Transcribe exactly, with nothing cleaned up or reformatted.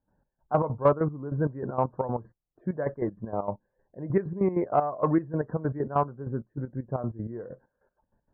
I have a brother who lives in Vietnam for almost two decades now, and it gives me uh, a reason to come to Vietnam to visit two to three times a year.